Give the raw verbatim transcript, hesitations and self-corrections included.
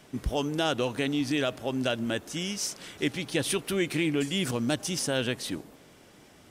une promenade, organisé la promenade Matisse, et puis qui a surtout écrit le livre Matisse à Ajaccio.